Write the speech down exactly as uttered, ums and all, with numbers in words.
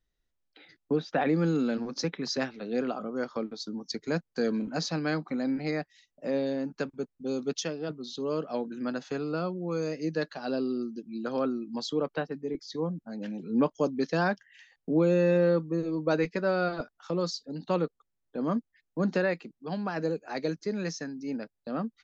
بص، تعليم ال- الموتوسيكل سهل غير العربية خالص. الموتوسيكلات من أسهل ما يمكن، لأن هي آه، أنت بت- ب- بتشغل بالزرار أو بالمنافلة، وإيدك على ال- اللي هو الماسورة بتاعة الديركسيون، يعني المقود بتاعك. وب- وبعد كده خلاص انطلق. تمام. وانت راكب هم عجل- عجلتين اللي ساندينك. تمام.